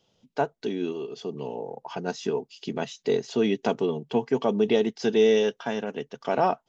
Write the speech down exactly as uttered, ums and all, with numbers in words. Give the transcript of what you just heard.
たというその話を聞きまして、そういう多分東京から無理やり連れ帰られてから、